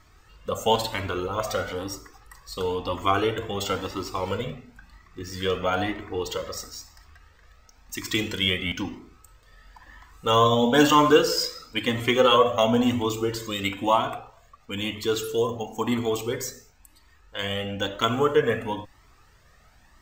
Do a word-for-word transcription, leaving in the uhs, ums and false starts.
the first and the last address. So the valid host address is how many? This is your valid host addresses, sixteen thousand three hundred eighty-two. Now based on this, we can figure out how many host bits we require. We need just four, fourteen host bits, and the converted network